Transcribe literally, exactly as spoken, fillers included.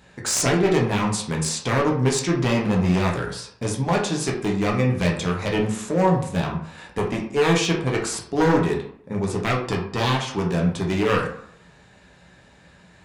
Excited announcement startled Mister Damon and the others, as much as if the young inventor had informed them that the airship had exploded and was about to dash with them to the earth.